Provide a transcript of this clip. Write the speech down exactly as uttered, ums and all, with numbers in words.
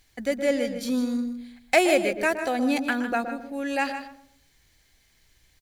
Dede le dzĩi eye ɖeka tɔ nye aŋgba ƒuƒu la.